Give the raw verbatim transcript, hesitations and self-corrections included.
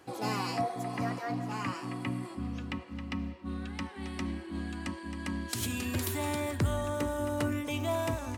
She's a gold digger,